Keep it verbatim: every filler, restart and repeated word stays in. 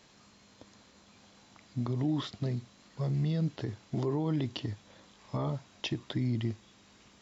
грустный моменты в ролике а четыре